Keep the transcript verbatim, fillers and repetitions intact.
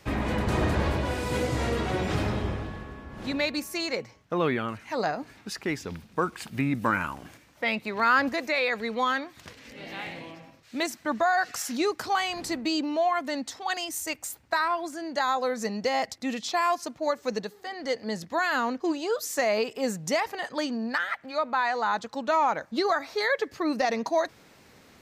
You may be seated. Hello, Your Honor. Hello. This case of Burks v. Brown. Thank you, Ron. Good day, everyone. Good day. Mister Burks, you claim to be more than twenty-six thousand dollars in debt due to child support for the defendant, Miz Brown, who you say is definitely not your biological daughter. You are here to prove that in court.